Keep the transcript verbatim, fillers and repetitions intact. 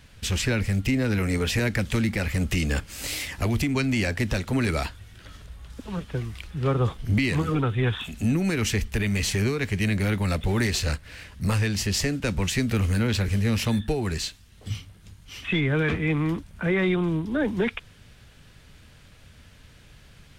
Social Argentina de la Universidad Católica Argentina. Agustín, buen día. ¿Qué tal? ¿Cómo le va? ¿Cómo están, Eduardo? Bien. Muy buenos días. Números estremecedores que tienen que ver con la pobreza. Más del sesenta por ciento de los menores argentinos son pobres. Sí, a ver, eh, ahí hay un... No, no es que